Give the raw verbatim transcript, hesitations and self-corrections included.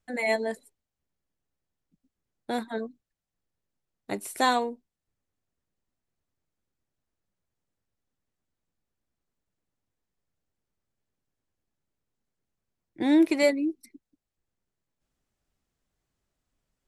Nelas. Aham. A de sal. Hum, que delícia.